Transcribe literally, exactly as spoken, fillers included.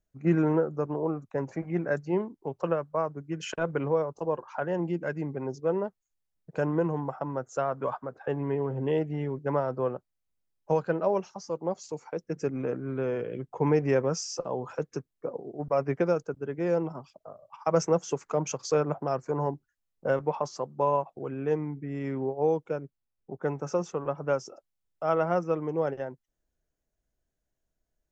جيل نقدر نقول كان في جيل قديم وطلع بعده جيل شاب اللي هو يعتبر حاليا جيل قديم بالنسبة لنا. كان منهم محمد سعد وأحمد حلمي وهنيدي والجماعة دول. هو كان الأول حصر نفسه في حتة ال ال الكوميديا بس، أو حتة، وبعد كده تدريجيا حبس نفسه في كام شخصية اللي احنا عارفينهم، بوحة الصباح واللمبي وعوكل، وكان تسلسل الأحداث على هذا المنوال يعني.